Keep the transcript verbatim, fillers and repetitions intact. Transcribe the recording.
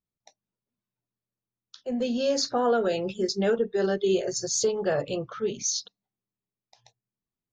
In the years following, his notability as a singer increased.